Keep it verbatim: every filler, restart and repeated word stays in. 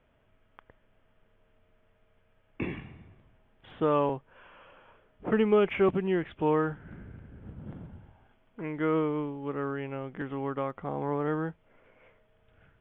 So, pretty much open your Explorer and go whatever, you know, Gears of War dot com or whatever.